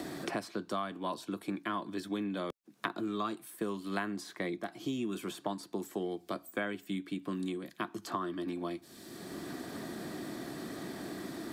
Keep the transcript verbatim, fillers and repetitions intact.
Tesla died whilst looking out of his window at a light-filled landscape that he was responsible for, but very few people knew it at the time anyway.